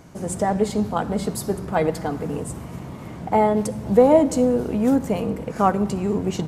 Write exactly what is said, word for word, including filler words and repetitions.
Establishing partnerships with private companies. And where do you think, according to you, we should